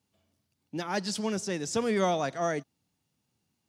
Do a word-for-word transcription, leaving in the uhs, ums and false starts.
Now, I just want to say this. Some of you are like, all right,